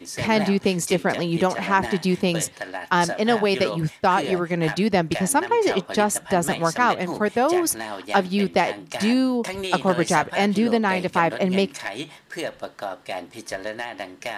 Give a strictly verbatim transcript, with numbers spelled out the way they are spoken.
can do things differently. You don't have to do things um, in a way that you thought you were going to do them, because sometimes it just doesn't work out. And for those of you that do a corporate job and do the nine to five and make